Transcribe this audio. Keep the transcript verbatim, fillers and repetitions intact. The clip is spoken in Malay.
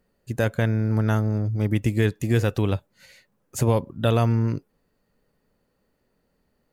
kita akan menang maybe tiga satu lah. Sebab dalam